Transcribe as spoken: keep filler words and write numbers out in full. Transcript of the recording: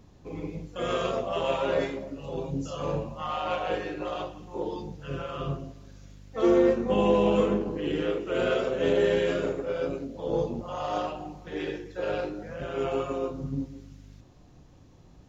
Vereint unserem Heiland und Herrn, den wollen wir verehren und anbeten gern.